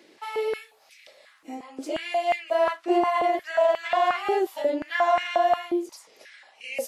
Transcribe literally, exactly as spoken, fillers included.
And in the bed the night, the night is